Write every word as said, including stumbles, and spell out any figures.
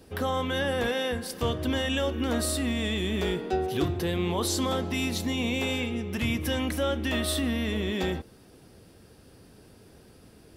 Ka me stot me lot në sy, lutem mos ma digjni dritën këta dy sy.